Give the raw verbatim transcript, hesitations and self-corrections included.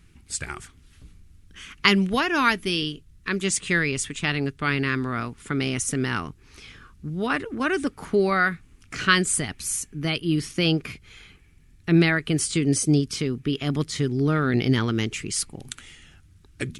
staff. And what are the, I'm just curious, we're chatting with Brian Amaro from A S M L. What what are the core concepts that you think American students need to be able to learn in elementary school?